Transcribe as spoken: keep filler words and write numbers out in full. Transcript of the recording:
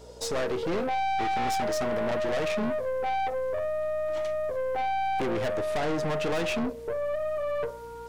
Oscillator here, we can listen to some of the modulation. Here we have the phase modulation.